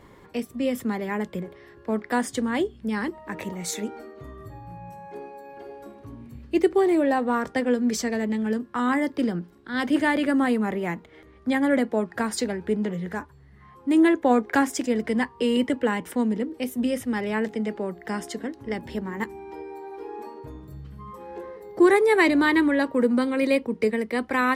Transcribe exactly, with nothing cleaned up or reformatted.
S B S മലയാളത്തിൽ പോഡ്കാസ്റ്റുമായി ഞാൻ അഖിലശ്രീ. ഇതുപോലെയുള്ള വാർത്തകളും വിശകലനങ്ങളും ആഴത്തിലും ആധികാരികമായും അറിയാൻ ഞങ്ങളുടെ പോഡ്കാസ്റ്റുകൾ പിന്തുടരുക. നിങ്ങൾ പോഡ്കാസ്റ്റ് കേൾക്കുന്ന ഏത് പ്ലാറ്റ്ഫോമിലും എസ് ബി എസ് മലയാളത്തിന്റെ പോഡ്കാസ്റ്റുകൾ ലഭ്യമാണ്. കുറഞ്ഞ വരുമാനമുള്ള കുടുംബങ്ങളിലെ കുട്ടികൾക്ക് പ്രാ